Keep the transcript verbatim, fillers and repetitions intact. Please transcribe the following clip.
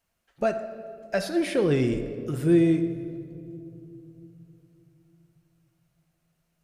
But essentially, the